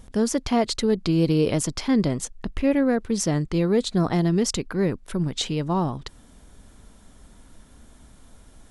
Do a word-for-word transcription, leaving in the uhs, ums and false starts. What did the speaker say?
Those attached to a deity as attendants appear to represent the original animistic group from which he evolved.